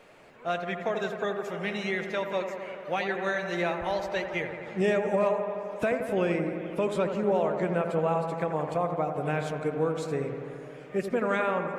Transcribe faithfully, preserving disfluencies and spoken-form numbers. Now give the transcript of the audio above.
Uh, to be part of this program for many years. Tell folks why you're wearing the uh, All-State gear. Yeah, well, thankfully, folks like you all are good enough to allow us to come on and talk about the National Good Works team. It's been around